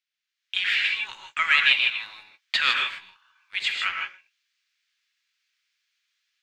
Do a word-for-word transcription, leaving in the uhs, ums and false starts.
If you already knew tofu, which from?